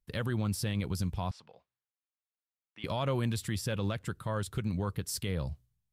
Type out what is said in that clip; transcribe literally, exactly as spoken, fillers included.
to everyone saying it was impossible. The auto industry said electric cars couldn't work at scale.